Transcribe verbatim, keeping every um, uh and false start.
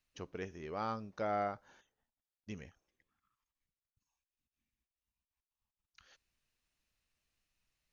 Hecho press de banca. Dime.